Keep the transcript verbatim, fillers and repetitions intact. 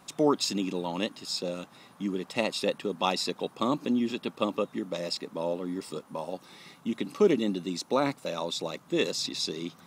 sports needle on it. It's, uh, you would attach that to a bicycle pump and use it to pump up your basketball or your football. You can put it into these black valves like this, you see.